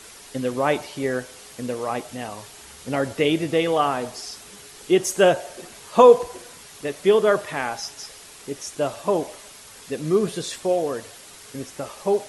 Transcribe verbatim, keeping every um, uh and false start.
in the right here, in the right now, in our day-to-day lives. It's the hope that filled our past. It's the hope that moves us forward. And it's the hope